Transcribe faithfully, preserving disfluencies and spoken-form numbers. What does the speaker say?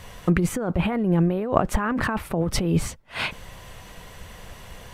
Kompliceret behandling af mave- og tarmkræft foretages.